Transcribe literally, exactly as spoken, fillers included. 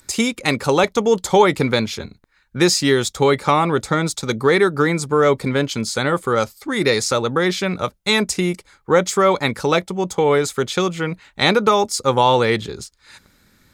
Teak and Collectible Toy Convention. This year's ToyCon returns to the Greater Greensboro Convention Center for a three-day celebration of antique, retro, and collectible toys for children and adults of all ages.